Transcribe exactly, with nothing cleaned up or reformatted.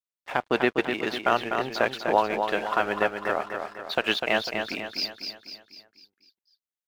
Haplodiploid is found in insects belonging to Hymenoptera, such as ants and bees.